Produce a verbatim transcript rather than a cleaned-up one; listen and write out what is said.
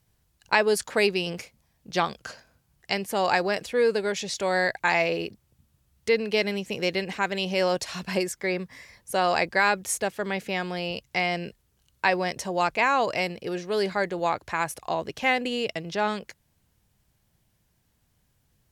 I was craving junk. And so I went through the grocery store. I didn't get anything. They didn't have any Halo Top ice cream. So I grabbed stuff for my family and I went to walk out, and it was really hard to walk past all the candy and junk.